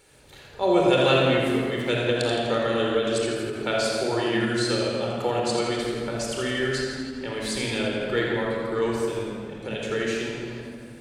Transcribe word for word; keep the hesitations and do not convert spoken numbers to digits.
Oh, with headline, we've, we've had headline primarily registered for the past four years, uh, on corn and soybeans for the past three years, and we've seen a great market growth and, and penetration.